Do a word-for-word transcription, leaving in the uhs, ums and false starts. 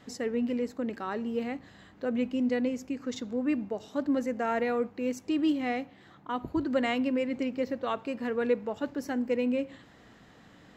Serving के लिए इसको निकाल लिए है। तो अब यकीन जाने इसकी खुशबू भी बहुत मज़ेदार है और टेस्टी भी है। आप ख़ुद बनाएंगे मेरे तरीके से तो आपके घर वाले बहुत पसंद करेंगे।